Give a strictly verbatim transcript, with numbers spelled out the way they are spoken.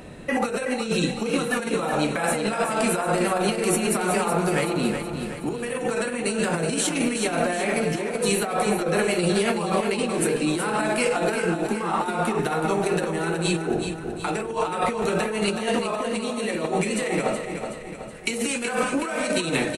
मुकद्दर में नहीं की, कोई होने वाली बात नहीं, पैसे अल्लाह पाक की जात देने वाली है, किसी इंसान के हाथ में तो है ही नहीं, वो मेरे मुकद्दर में नहीं था। हदीस शरीफ में आता है कि जो चीज आपके मुकद्दर में नहीं है वो आपको नहीं मिल सकती, यहाँ तक कि अगर लुकमा आपके दांतों के दरमियान भी हो, अगर वो आपके मुकद्दर में नहीं है तो आपको नहीं मिलेगा, वो गिर जाएगा। इसलिए मेरा पूरा यकीन है